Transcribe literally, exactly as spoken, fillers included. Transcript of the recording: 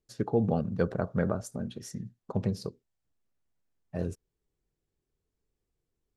ficou bom, deu pra comer bastante, assim, compensou.